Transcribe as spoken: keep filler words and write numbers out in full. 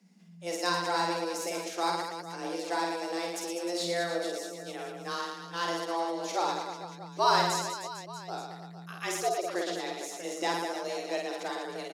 is not driving the same truck. Uh, he's driving the nineteen this year, which is, you know, not, not his normal truck. But, look, I still think Christian Eck is, is definitely a good enough driver to get